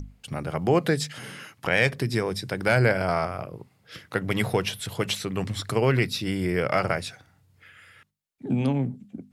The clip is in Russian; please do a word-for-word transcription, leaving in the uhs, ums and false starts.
Надо работать, проекты делать и так далее, а как бы не хочется. Хочется дома скроллить и орать. Ну,